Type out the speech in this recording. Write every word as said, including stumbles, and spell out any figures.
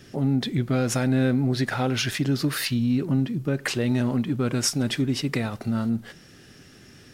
und über seine musikalische Philosophie und über Klänge und über das natürliche Gärtnern.